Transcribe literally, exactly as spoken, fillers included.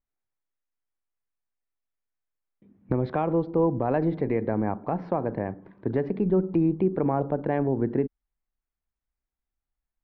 नमस्कार दोस्तों, बालाजी स्टडी अड्डा में आपका स्वागत है। तो जैसे कि जो टीईटी प्रमाण पत्र हैं वो वितरित